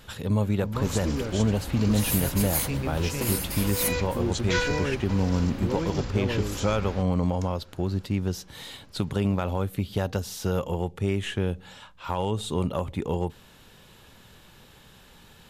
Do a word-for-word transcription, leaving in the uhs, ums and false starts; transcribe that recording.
immer wieder präsent, ohne dass viele Menschen das merken, weil es geht vieles über europäische Bestimmungen, über europäische Förderungen, um auch mal was Positives zu bringen, weil häufig ja das äh, europäische Haus und auch die Euro